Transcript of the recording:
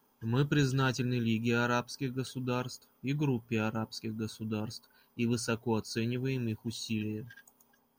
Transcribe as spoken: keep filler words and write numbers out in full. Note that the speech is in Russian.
Мы признательны Лиге арабских государств и Группе арабских государств и высоко оцениваем их усилия.